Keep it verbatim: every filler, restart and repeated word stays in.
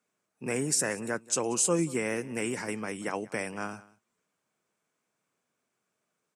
你成日做衰嘢，你係咪有病呀？